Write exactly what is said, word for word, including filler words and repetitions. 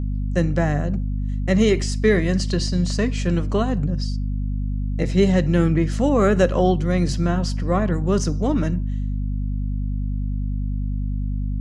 than bad, and he experienced a sensation of gladness. If he had known before that Oldring's masked rider was a woman,